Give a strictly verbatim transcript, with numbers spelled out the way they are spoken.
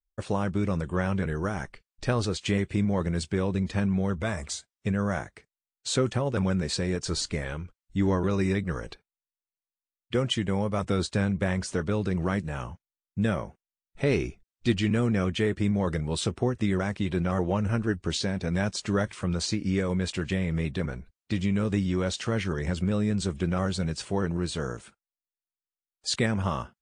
A fly boot on the ground in Iraq tells us J P Morgan is building ten more banks in Iraq. So tell them when they say it's a scam, you are really ignorant. Don't you know about those ten banks they're building right now? No. Hey, did you know no J P Morgan will support the Iraqi dinar one hundred percent, and that's direct from the C E O Mister Jamie Dimon. Did you know the U S Treasury has millions of dinars in its foreign reserve? Scam, huh?